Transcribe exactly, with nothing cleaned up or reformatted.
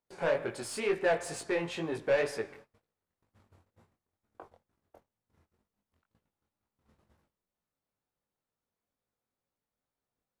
paper to see if that suspension is basic.